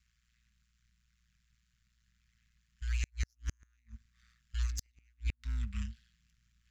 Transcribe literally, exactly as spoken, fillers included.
Ну я не знаю, но в деревне буду.